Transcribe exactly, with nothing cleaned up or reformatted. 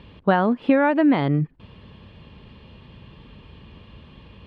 Well, here are the men.